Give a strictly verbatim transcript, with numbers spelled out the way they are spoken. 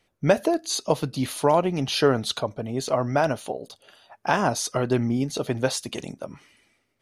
Methods of defrauding insurance companies are manifold, as are the means of investigating them.